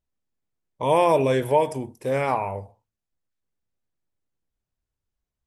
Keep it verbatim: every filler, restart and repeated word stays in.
اه لايفات وبتاع.